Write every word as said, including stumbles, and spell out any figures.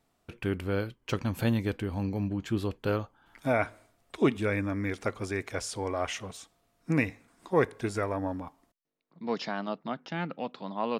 Értődve, csak nem fenyegető hangon búcsúzott el. E, tudja, én nem mértek az ékes szóláshoz. Mi, hogy tüzel a mama? Bocsánat, nagycsád, otthon hallottam,